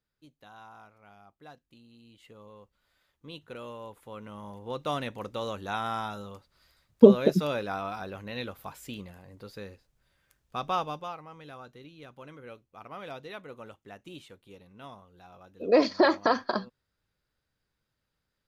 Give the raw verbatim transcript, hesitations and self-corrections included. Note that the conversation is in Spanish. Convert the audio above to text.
Guitarra, platillo, micrófonos, botones por todos lados. Todo eso a, la, a los nenes los fascina. Entonces, papá, papá, armame la batería, poneme, pero armame la batería, pero con los platillos quieren, ¿no? La batería.